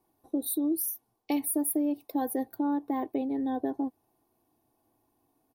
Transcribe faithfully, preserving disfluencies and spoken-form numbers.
خصوص احساس یک تازهکار در بین نابغه